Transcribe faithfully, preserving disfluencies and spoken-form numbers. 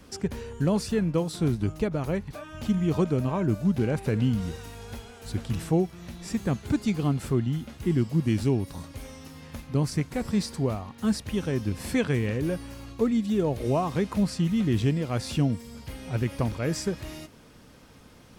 l'ancienne danseuse de cabaret qui lui redonnera le goût de la famille. Ce qu'il faut, c'est un petit grain de folie et le goût des autres. Dans ces quatre histoires inspirées de faits réels, Olivier Orroy réconcilie les générations. Avec tendresse,